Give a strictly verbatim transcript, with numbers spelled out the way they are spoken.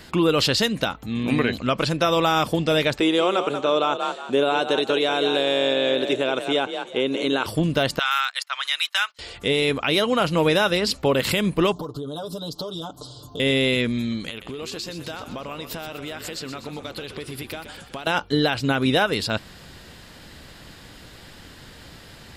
Club de los sesenta. Hombre. Lo ha presentado la Junta de Castilla y León, lo ha presentado la delegada territorial eh, Leticia García en, en la Junta esta, esta mañanita. Eh, hay algunas novedades, por ejemplo, por primera vez en la historia, eh, el Club de los sesenta va a organizar viajes en una convocatoria específica para las Navidades.